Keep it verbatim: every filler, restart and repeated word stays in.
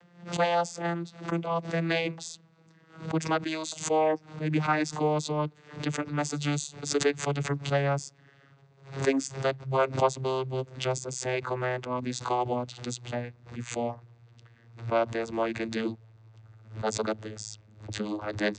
class and print out their names, which might be used for maybe high scores or different messages specific for different players. Things that weren't possible with just a say command or the scoreboard display before. But there's more you can do. Let's look at this. To identify